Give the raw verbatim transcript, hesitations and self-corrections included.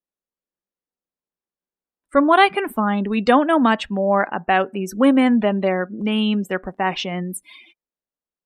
From what I can find, we don't know much more about these women than their names, their professions.